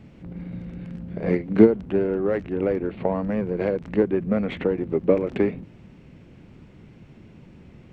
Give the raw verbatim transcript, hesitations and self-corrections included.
a good uh, regulator for me that had good administrative ability.